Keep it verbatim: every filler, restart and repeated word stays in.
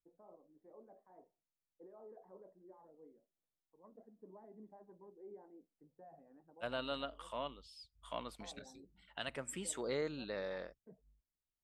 اشاره، مش هيقول لك حاجه. الاي اي لا هيقول لك ان دي عربيه. فبرضه حته الوعي دي مش عايزك برضه ايه يعني تنساها، يعني احنا لا برضه لا لا لا خالص خالص مش اه ناسي. يعني انا كان في احنا سؤال آه،